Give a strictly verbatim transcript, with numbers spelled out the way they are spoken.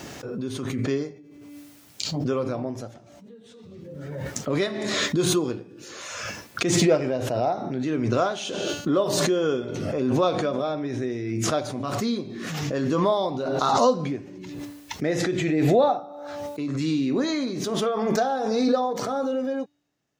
de s'occuper de l'enterrement de sa femme. Ok ? De s'ouvrir. Qu'est-ce qui lui est arrivé à Sarah ? Nous dit le Midrash, lorsque elle voit qu'Abraham et Yitzhak sont partis, elle demande à Og, mais est-ce que tu les vois ? Et il dit, oui, ils sont sur la montagne et il est en train de lever le